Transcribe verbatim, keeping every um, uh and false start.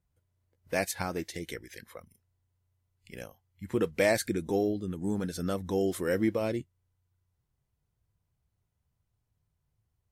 That's how they take everything from you. You know, you put a basket of gold in the room and there's enough gold for everybody.